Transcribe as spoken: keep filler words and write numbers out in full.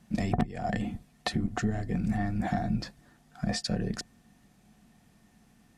A P I to Dragon and Hand. I started